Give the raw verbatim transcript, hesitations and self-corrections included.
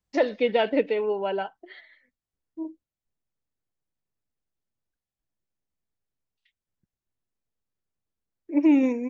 चल के जाते थे वो वाला।